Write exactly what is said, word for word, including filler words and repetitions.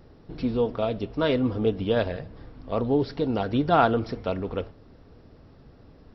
चीज़ों का जितना इल्म हमें दिया है और वो उसके नादीदा आलम से ताल्लुक़ रखता है।